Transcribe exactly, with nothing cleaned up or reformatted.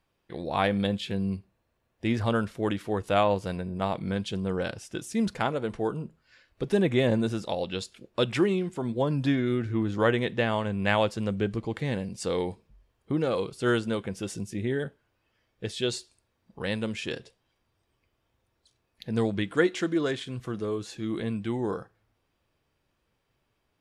why mention these one hundred forty-four thousand and not mention the rest? It seems kind of important, but then again, this is all just a dream from one dude who was writing it down, and now it's in the biblical canon. So who knows? There is no consistency here. It's just random shit. And there will be great tribulation for those who endure.